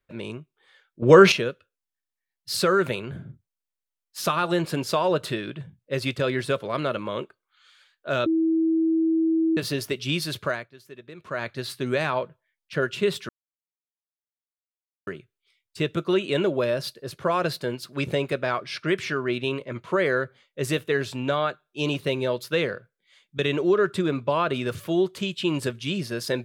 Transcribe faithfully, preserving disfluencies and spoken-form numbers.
mean? Worship, serving, silence and solitude, as you tell yourself, well, I'm not a monk. Uh, this is that Jesus practiced that have been practiced throughout church history. Typically in the West, as Protestants, we think about scripture reading and prayer as if there's not anything else there. But in order to embody the full teachings of Jesus and